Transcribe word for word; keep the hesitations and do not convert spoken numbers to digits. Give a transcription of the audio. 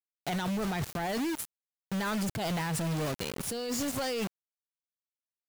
and I'm with my friends, now I'm just cutting ass on you all day. So it's just like,